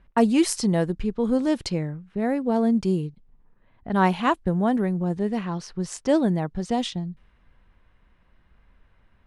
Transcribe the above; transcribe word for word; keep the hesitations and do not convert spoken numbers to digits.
I used to know the people who lived here very well indeed, and I have been wondering whether the house was still in their possession.